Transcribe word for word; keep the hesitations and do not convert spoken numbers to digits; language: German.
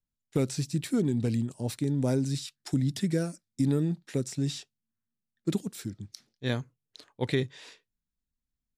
plötzlich die Türen in Berlin aufgehen, weil sich PolitikerInnen plötzlich bedroht fühlten. Ja, okay.